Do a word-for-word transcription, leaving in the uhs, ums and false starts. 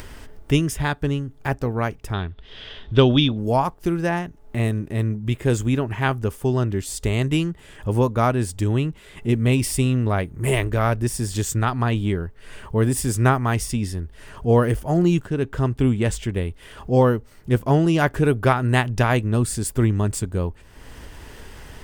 things happening at the right time. Though we walk through that, and and because we don't have the full understanding of what God is doing, it may seem like, man, God, this is just not my year, or this is not my season, or if only you could have come through yesterday, or if only I could have gotten that diagnosis three months ago.